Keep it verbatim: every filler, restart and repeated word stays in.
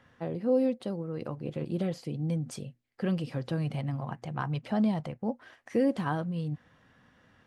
효율적으로 여기를 일할 수 있는지 그런 게 결정이 되는 것 같아. 마음이 편해야 되고 그 다음이